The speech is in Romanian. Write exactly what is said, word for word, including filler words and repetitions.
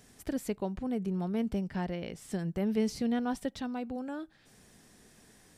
se compune din momente în care suntem versiunea noastră cea mai bună